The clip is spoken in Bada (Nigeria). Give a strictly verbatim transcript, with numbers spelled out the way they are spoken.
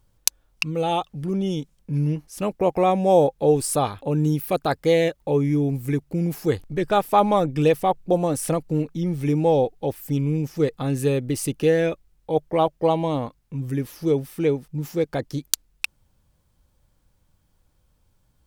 Mla bluni nnou senam klɔklɔa mɔ ɔwusa ɔni fatakɛ ɔyo mvle kun nufuɛ. Beka fama glɛ fa kpɔma srankun imvle mɔ ɔfinu nufuɛ. Anzɛ besekɛ ɔklɔ klɔma mvle fuɛ uflɛ nufuɛ kaki.